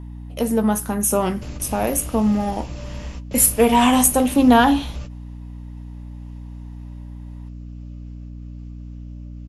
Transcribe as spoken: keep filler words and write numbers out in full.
es lo más cansón, ¿sabes? Como esperar hasta el final.